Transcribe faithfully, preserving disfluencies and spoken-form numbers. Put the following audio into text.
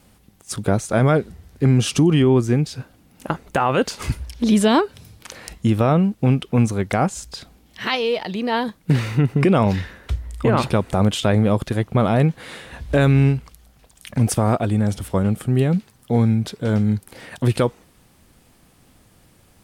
zu Gast. Einmal im Studio sind ja, David, Lisa, Ivan und unsere Gast. Hi, Alina. Genau. Und ja. ich glaube, damit steigen wir auch direkt mal ein. Ähm, und zwar, Alina ist eine Freundin von mir. Und ähm, aber ich glaube,